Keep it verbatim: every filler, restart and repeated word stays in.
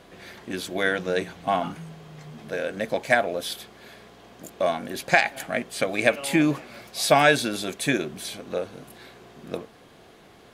is where the um, the nickel catalyst um, is packed, right? So we have two sizes of tubes. The the